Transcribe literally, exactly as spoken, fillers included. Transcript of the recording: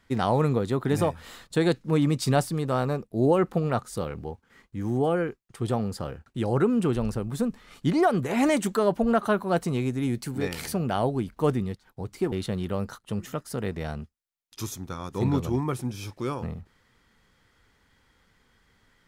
나오는 거죠. 그래서 네. 저희가 뭐 이미 지났습니다는 오월 폭락설, 뭐 유월 조정설, 여름 조정설, 무슨 일 년 내내 주가가 폭락할 것 같은 얘기들이 유튜브에 네. 계속 나오고 있거든요. 어떻게 보시면 이런 각종 추락설에 대한 좋습니다. 너무 생각은... 좋은 말씀 주셨고요. 네.